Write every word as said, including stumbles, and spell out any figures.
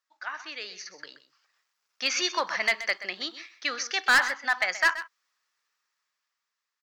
काफी रईस हो गई। किसी को भनक तक नहीं कि उसके पास इतना पैसा